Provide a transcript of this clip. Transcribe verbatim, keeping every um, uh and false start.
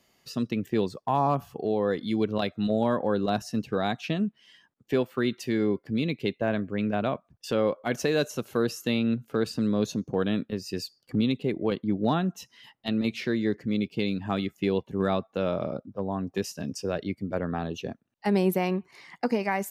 something feels off or you would like more or less interaction, feel free to communicate that and bring that up. So I'd say that's the first thing, first and most important, is just communicate what you want and make sure you're communicating how you feel throughout the, the long distance so that you can better manage it. Amazing. Okay, guys,